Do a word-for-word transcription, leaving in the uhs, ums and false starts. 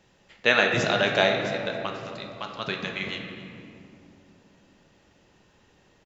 Then like this other guy is in the, want, want, want to interview him.